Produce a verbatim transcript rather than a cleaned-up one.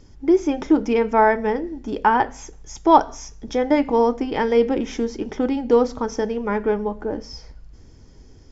These include the environment, the arts, sports, gender equality and labour issues including those concerning migrant workers.